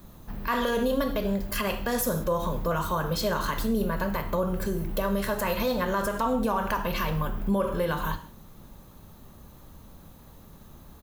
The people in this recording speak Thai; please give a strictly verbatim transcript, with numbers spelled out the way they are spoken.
alert นี่มันเป็นคาแรคเตอร์ส่วนตัวของตัวละครไม่ใช่หรอคะที่มีมาตั้งแต่ต้นคือแก้วไม่เข้าใจถ้าอย่างนั้นเราจะต้องย้อนกลับไปถ่ายหมดหมดเลยเหรอคะ